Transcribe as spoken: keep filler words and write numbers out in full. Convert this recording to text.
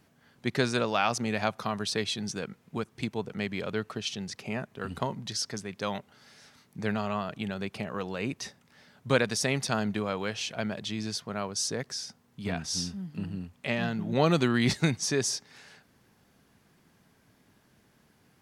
because it allows me to have conversations that with people that maybe other Christians can't, or mm-hmm. com- just because they don't, they're not on, you know, they can't relate. But at the same time, do I wish I met Jesus when I was six? Yes. Mm-hmm. Mm-hmm. And mm-hmm. one of the reasons is